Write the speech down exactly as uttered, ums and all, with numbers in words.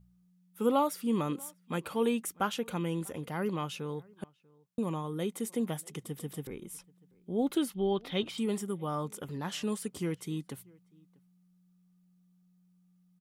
For the last few months, my colleagues Basha Cummings and Gary Marshall have been working on our latest investigative series. Walter's War takes you into the worlds of national security, defense,